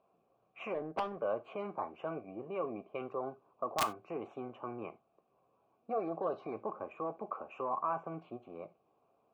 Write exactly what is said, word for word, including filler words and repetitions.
世人当得千返生于六欲天中，何况至心称念。又于过去不可说不可说阿僧祇劫，